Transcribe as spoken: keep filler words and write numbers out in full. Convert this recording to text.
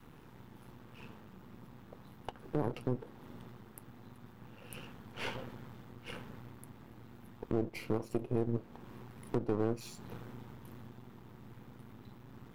and trusted him with the rest.